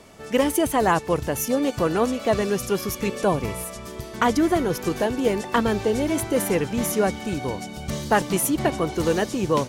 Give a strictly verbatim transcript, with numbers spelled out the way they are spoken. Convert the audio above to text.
gracias a la aportación económica de nuestros suscriptores. Ayúdanos tú también a mantener este servicio activo. Participa con tu donativo